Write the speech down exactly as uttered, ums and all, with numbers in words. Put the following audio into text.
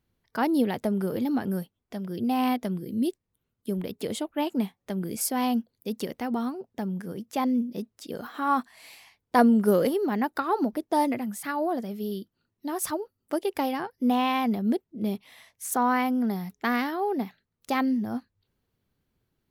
Có nhiều loại tầm gửi lắm mọi người. Tầm gửi na, tầm gửi mít dùng để chữa sốt rét nè, tầm gửi xoang để chữa táo bón, tầm gửi chanh để chữa ho. Tầm gửi mà nó có một cái tên ở đằng sau là tại vì nó sống với cái cây đó. Na nè, mít nè, xoang nè, táo nè, chanh nữa.